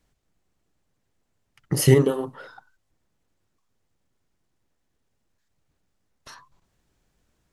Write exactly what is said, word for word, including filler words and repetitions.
Sí, no.